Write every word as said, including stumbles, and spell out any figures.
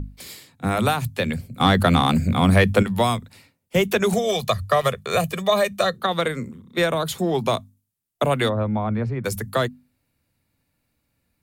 ää, lähtenyt aikanaan. On heittänyt vaan, heittänyt huulta, kaveri, lähtenyt vaan heittää kaverin vieraaksi huulta radio-ohjelmaan ja siitä sitten kaikki